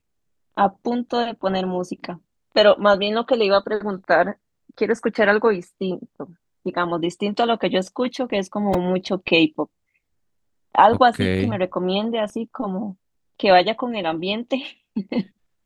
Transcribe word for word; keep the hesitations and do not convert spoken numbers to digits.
A punto de poner música, pero más bien lo que le iba a preguntar, quiero escuchar algo distinto, digamos, distinto a lo que yo escucho, que es como mucho K-pop. Algo Ok. así que me recomiende, así como que vaya con el ambiente.